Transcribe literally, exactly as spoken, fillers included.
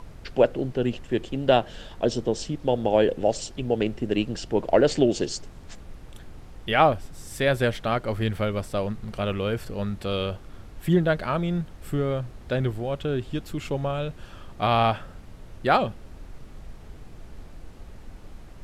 Sportunterricht für Kinder. Also da sieht man mal, was im Moment in Regensburg alles los ist. Ja, sehr, sehr stark auf jeden Fall, was da unten gerade läuft. Und äh, vielen Dank, Armin, für deine Worte hierzu schon mal. Äh, ja,